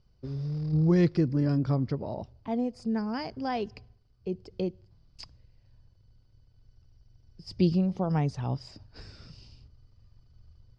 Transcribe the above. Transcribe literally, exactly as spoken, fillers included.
wickedly uncomfortable. And it's not like it it speaking for myself,